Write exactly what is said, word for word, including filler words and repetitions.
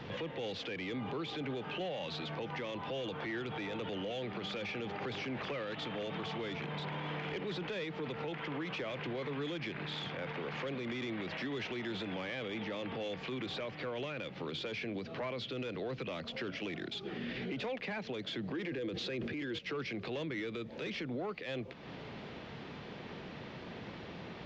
The football stadium burst into applause as Pope John Paul appeared at the end of a long procession of Christian clerics of all persuasions. It was a day for the Pope to reach out to other religions. After a friendly meeting with Jewish leaders in Miami, John Paul flew to South Carolina for a session with Protestant and Orthodox church leaders. He told Catholics who greeted him at Saint Peter's Church in Columbia that they should work and